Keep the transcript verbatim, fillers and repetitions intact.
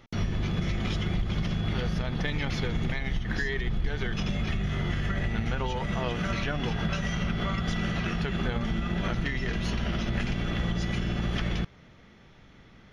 The Santeños have managed to create a desert in the middle of the jungle. It took them a few years.